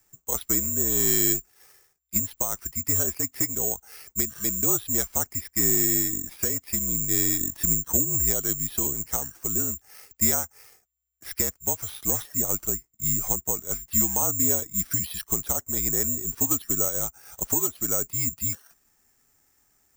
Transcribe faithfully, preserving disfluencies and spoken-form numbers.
hvor spændende øh, indspark, fordi det havde jeg slet ikke tænkt over. Men, men noget, som jeg faktisk øh, sagde til min, øh, til min kone her, da vi så en kamp forleden, det er, skat, hvorfor slås de aldrig i håndbold? Altså, de er jo meget mere i fysisk kontakt med hinanden, end fodboldspillere er. Og fodboldspillere, de, de